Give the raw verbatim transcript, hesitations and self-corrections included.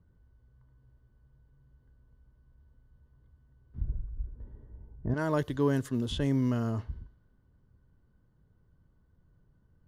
And I like to go in from the same uh,